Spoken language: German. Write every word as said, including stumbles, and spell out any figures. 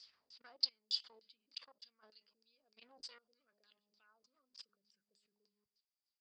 Weiterhin stellt die tropomale Chemie Aminosäuren, organische Basen und Zucker zur Verfügung.